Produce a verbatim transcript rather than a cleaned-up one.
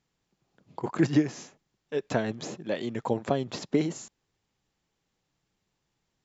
cockroaches at times like in a confined space